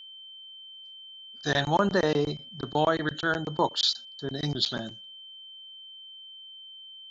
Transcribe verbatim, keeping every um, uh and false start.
Then one day the boy returned the books to the Englishman.